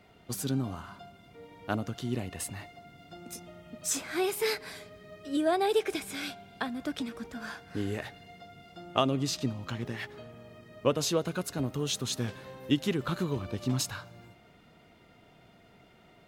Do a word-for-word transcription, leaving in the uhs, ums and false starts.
するのはあの時以来ですね。ち千早さん、言わないでください、あの時のことは。いいえ、あの儀式のおかげで私は高塚の当主として生きる覚悟ができました。